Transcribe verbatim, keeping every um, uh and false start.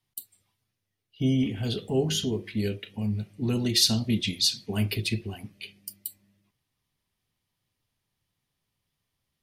He has also appeared on Lily Savage's Blankety Blank.